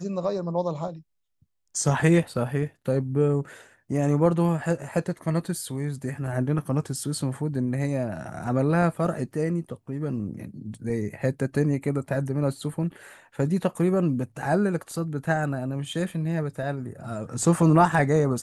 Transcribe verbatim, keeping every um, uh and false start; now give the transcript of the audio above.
عايزين نغير من الوضع الحالي. صحيح صحيح. طيب آه، يعني برضه ح- حتة قناة السويس دي، احنا عندنا قناة السويس المفروض ان هي عمل لها فرع تاني تقريبا، يعني زي حتة تانية كده تعدي منها السفن. فدي تقريبا بتعلي الاقتصاد بتاعنا. انا مش شايف ان هي بتعلي، آه، سفن رايحة جاية بس.